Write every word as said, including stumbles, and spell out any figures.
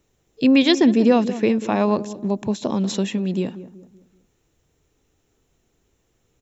Images and video of the famed fireworks were posted on the social media.